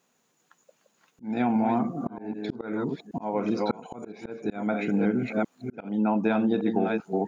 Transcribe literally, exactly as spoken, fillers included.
Néanmoins, les Tuvalu enregistrent trois défaites et un match nul, terminant dernier du groupe.